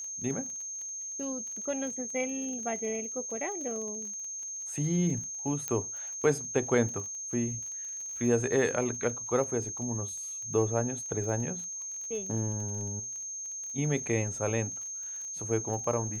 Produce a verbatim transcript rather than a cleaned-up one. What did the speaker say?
Dime. ¿Tú conoces el Valle del Cocora? Lo... Sí, justo. Pues te cuento. Fui, fui hace, eh, al, al Cocora fui hace como unos dos años, tres años. Sí. mm, y me quedé en Salento. Eso fue como para un